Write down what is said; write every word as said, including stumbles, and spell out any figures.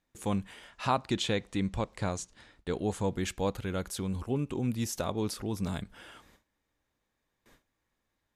von Hart gecheckt, dem Podcast der O V B Sportredaktion rund um die Star Bulls Rosenheim.